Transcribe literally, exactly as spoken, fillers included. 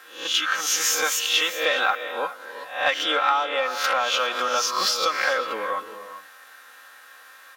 Ŝi konsistas ĉefe el akvo, el kiu aliaj nutraĵoj donas guston kaj odoron.